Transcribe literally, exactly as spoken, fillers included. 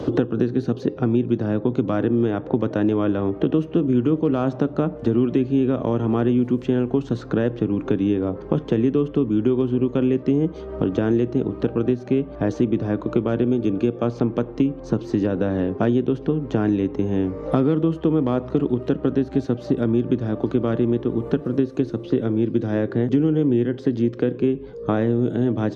उत्तर प्रदेश के सबसे अमीर विधायकों के बारे में मैं आपको बताने वाला हूं। तो दोस्तों वीडियो को लास्ट तक का जरूर देखिएगा और हमारे यूट्यूब चैनल को सब्सक्राइब जरूर करिएगा। और चलिए दोस्तों वीडियो को शुरू कर लेते हैं और जान लेते हैं उत्तर प्रदेश के ऐसे विधायकों के बारे में जिनके पास संपत्ति सबसे ज्यादा है। आइए दोस्तों जान लेते हैं। अगर दोस्तों मैं बात करूँ उत्तर प्रदेश के सबसे अमीर विधायकों के बारे में, तो उत्तर प्रदेश के सबसे अमीर विधायक हैं जिन्होंने मेरठ से जीत करके आए हुए हैं भाजपा